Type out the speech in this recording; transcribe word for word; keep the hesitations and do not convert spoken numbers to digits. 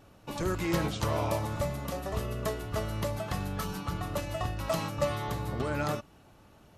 Turkey and straw. When I